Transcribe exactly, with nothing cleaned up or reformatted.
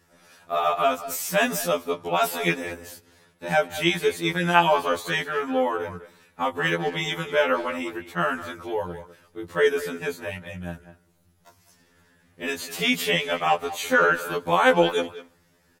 uh, a sense of the blessing it is to have Jesus even now as our Savior and Lord, and how great it will be even better when he returns in glory. We pray this in his name. Amen. In its teaching about the church, the Bible